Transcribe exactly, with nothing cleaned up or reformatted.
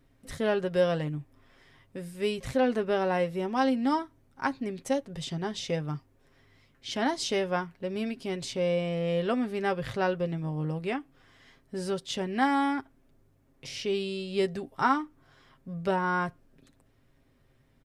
התחילה לדבר עלינו. והיא התחילה לדבר עליי, והיא אמרה לי, נועה, את נמצאת בשנה שבע. שנה שבע, למי מכן שלא מבינה בכלל בנומרולוגיה, זאת שנה שהיא ידועה